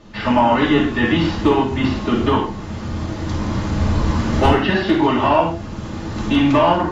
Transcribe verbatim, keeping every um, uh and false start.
شماره دویست و بیست و دو. ارکستر گلها این بار